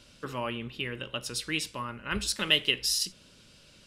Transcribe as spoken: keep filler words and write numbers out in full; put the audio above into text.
volume here that lets us respawn. And I'm just going to make it